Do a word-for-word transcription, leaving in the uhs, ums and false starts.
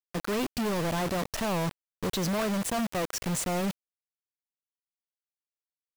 A great deal that I don't tell, which is more than some folks can say.